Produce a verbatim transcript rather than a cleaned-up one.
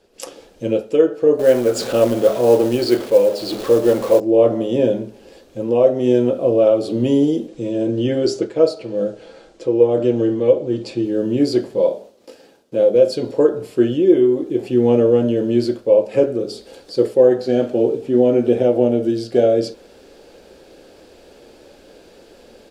And a third program that's common to all the music vaults is a program called Log Me In. And Log Me In allows me and you as the customer to log in remotely to your music vault. Now that's important for you if you want to run your music vault headless. So for example, if you wanted to have one of these guys